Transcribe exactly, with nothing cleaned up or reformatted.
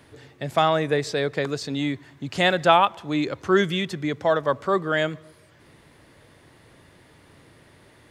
And finally, they say, okay, listen, you, you can adopt. We approve you to be a part of our program.